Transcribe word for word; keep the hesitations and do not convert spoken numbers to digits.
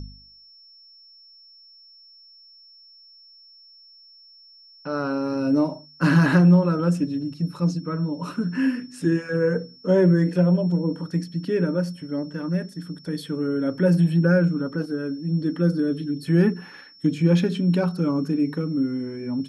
Euh, non, non, là-bas, c'est du liquide principalement. C'est, euh, ouais, mais clairement, pour, pour t'expliquer, là-bas, si tu veux Internet, il faut que tu ailles sur euh, la place du village ou la place de la- une des places de la ville où tu es, que tu achètes une carte, euh, un télécom, euh, et un